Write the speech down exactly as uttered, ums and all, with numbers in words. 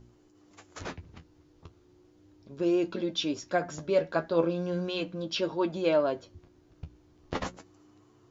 Выключись, как Сбер, который не умеет ничего делать.